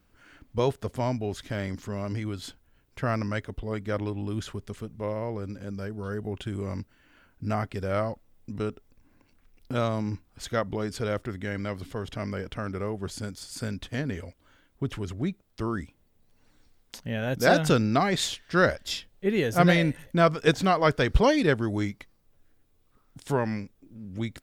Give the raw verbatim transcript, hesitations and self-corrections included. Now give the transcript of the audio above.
both the fumbles came from he was trying to make a play, got a little loose with the football, and, and they were able to um, knock it out. But um, Scott Blade said after the game that was the first time they had turned it over since Centennial, which was week three. Yeah, that's that's a, a nice stretch. It is. I mean, I, now it's not like they played every week from week